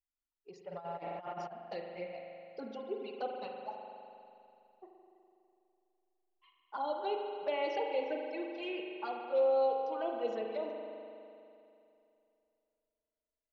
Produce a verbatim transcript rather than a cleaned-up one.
इसके बाद में ट्रांसफर करते हैं तो जो भी मेकअप करता है। अब मैं मैं ऐसा कह सकती हूँ कि अब थोड़ा डेजर्टिव